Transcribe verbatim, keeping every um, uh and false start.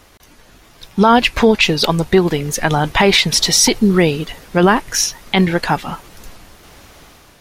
Large porches on the buildings allowed patients to sit and read, relax, and recover.